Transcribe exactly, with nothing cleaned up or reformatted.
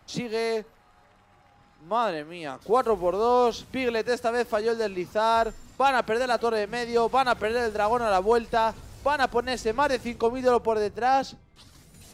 Sigue. Madre mía, cuatro por dos. Piglet esta vez falló el deslizar. Van a perder la torre de medio. Van a perder el dragón a la vuelta. Van a ponerse más de cinco mil de oro por detrás.